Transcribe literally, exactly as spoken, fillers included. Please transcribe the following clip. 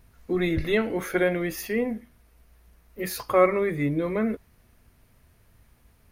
Ur yelli ufran wis sin, iseqqaren wid yennumen